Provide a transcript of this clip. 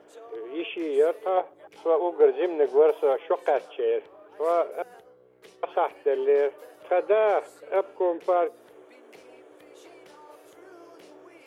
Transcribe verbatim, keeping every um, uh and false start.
إشي يرتا وأوجر زمن جورسا شقات شير وصحت الليل خداف أبكم بارك